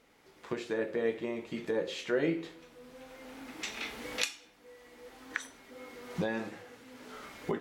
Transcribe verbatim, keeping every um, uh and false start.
Push that back in, keep that straight. Then